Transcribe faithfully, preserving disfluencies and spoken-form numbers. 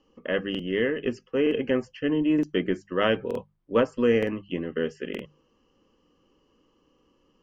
every year is played against Trinity's biggest rival, Wesleyan University.